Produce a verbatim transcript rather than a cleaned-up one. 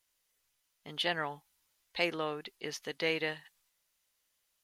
In general, payload is the data